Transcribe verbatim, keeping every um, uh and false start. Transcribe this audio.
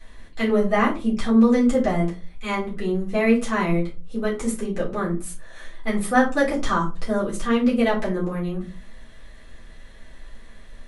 And with that he tumbled into bed, and, being very tired, he went to sleep at once, and slept like a top till it was time to get up in the morning.